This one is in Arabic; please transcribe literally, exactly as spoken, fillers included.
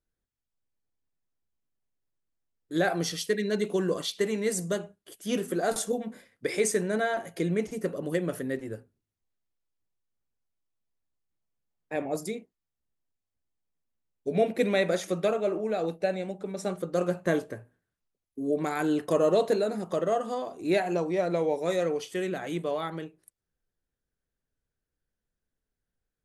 لا، مش هشتري النادي كله، اشتري نسبة كتير في الاسهم، بحيث ان انا كلمتي تبقى مهمة في النادي ده. فاهم قصدي؟ وممكن ما يبقاش في الدرجة الاولى او التانية، ممكن مثلا في الدرجة التالتة. ومع القرارات اللي انا هقررها يعلى ويعلى، واغير واشتري لعيبة واعمل.